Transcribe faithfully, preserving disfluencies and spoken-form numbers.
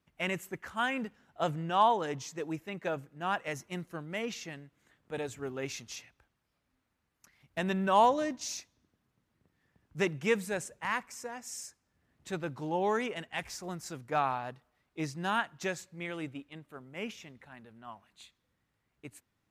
And it's the kind of knowledge that we think of not as information, but as relationship. And the knowledge that gives us access to the glory and excellence of God is not just merely the information kind of knowledge. It's